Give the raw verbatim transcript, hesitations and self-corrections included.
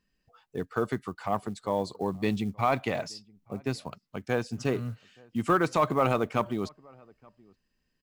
They're perfect for conference calls or binging podcasts like this one, like Tyson Tate. Mm-hmm. You've heard us talk about how the company was